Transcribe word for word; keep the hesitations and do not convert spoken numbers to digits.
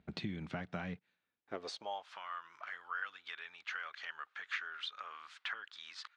too. In fact, I have a small farm. I rarely get any trail camera pictures of turkeys.